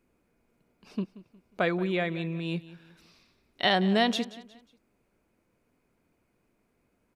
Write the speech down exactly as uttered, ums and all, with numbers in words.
By we, I mean me. And then she...